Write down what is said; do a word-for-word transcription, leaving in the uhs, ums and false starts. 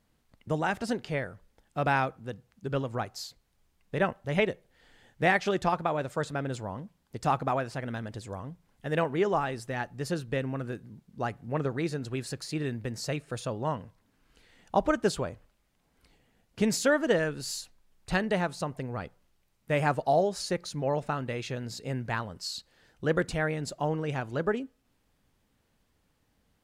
The left doesn't care about the, the Bill of Rights. They don't. They hate it. They actually talk about why the First Amendment is wrong. They talk about why the Second Amendment is wrong. And they don't realize that this has been one of the like one of the reasons we've succeeded and been safe for so long. I'll put it this way. Conservatives tend to have something right. They have all six moral foundations in balance. Libertarians only have liberty.